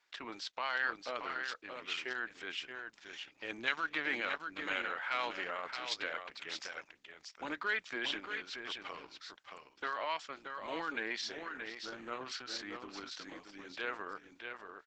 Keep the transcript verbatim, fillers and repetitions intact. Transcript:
to inspire, to inspire others in a shared vision, shared vision, and never giving and up never no matter how the odds are stacked against them. Against them. When a great vision, a great is, vision proposed, is proposed, there are often there are more, often naysayers more naysayers than those who see the wisdom of the endeavor, endeavor